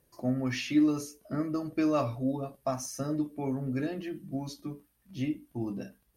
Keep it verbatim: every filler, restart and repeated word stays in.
com mochilas andam pela rua passando por um grande busto de Buda.